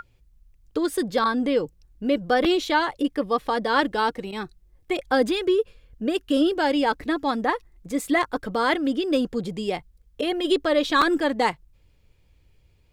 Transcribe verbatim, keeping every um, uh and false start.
तुस जानदे ओ में ब'रें शा इक वफादार गाह्क रेहां, ते अजें बी में केईं बारी आखना पौंदा ऐ जिसलै अखबार मिगी नेईं पुजदी ऐ। एह् मिगी परेशान करदा ऐ।